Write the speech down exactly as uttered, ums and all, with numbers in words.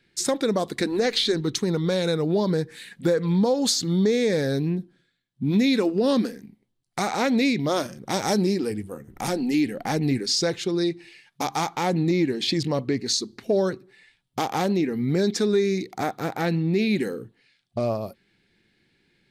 something about the connection between a man and a woman that most men need a woman. I, I need mine. I, I need Lady Vernon. I need her. I need her sexually. I, I, I need her. She's my biggest support. I, I need her mentally. I, I, I need her. Uh,